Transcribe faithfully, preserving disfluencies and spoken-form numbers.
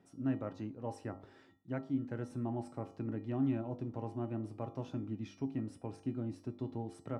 najbardziej Rosja. Jakie interesy ma Moskwa w tym regionie? O tym porozmawiam z Bartoszem Bieliszczukiem z Polskiego Instytutu Spraw